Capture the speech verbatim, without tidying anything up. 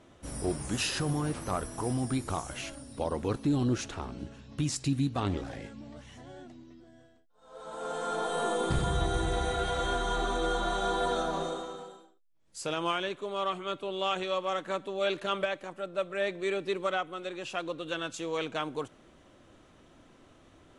ও বিশ্বময় তার ক্রমবিকাশ। পরবর্তী অনুষ্ঠান পিস টিভি বাংলায়। আসসালামু আলাইকুম ওয়া রাহমাতুল্লাহি ওয়া বারাকাতুহু। Welcome back after the break. বিরতির পরে আপনাদেরকে স্বাগত জানাচ্ছি, ওয়েলকাম করছি।